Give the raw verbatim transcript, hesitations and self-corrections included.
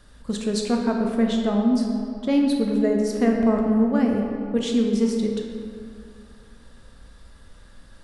Because to have struck up a fresh dance, James would have led his fair partner away, which she resisted.